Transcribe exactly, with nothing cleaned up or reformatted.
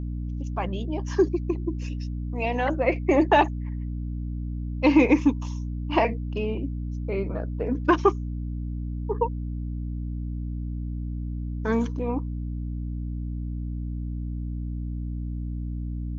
¿Esto es para niños? Yo no sé. Aquí estoy atento. Ok.